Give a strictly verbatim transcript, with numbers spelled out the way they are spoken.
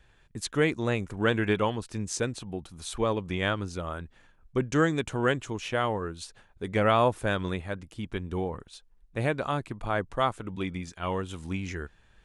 Its great length rendered it almost insensible to the swell of the Amazon, but during the torrential showers, the Garral family had to keep indoors. They had to occupy profitably these hours of leisure.